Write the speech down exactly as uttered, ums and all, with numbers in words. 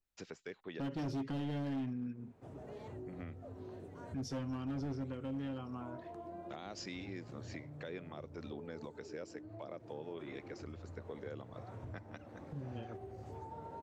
se festejo y ya. Para que así caiga en, uh-huh. en semana se celebra el Día de la Madre. Ah, sí, si cae en martes, lunes, lo que sea, se para todo y hay que hacerle festejo el Día de la Madre. Yeah.